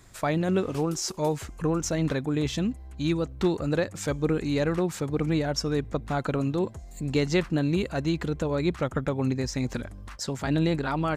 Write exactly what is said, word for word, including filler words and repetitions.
Final rules of rules and regulation ಇವತ್ತು ಅಂದರೆ February ಎರಡು ಫೆಬ್ರವರಿ ಎರಡು ಸಾವಿರದ ಇಪ್ಪತ್ತ್ನಾಲ್ಕರಂದು ಗೆಜೆಟ್ನಲ್ಲಿ ಅಧಿಕೃತವಾಗಿ ಪ್ರಕಟಗೊಂಡಿದೆ ಸ್ನೇಹಿತರೆ. ಸೊ ಫೈನಲಿ ಗ್ರಾಮ